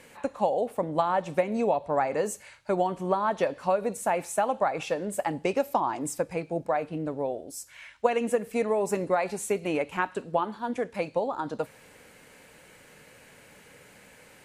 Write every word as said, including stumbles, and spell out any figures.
The call from large venue operators who want larger COVID-safe celebrations and bigger fines for people breaking the rules. Weddings and funerals in Greater Sydney are capped at one hundred people under the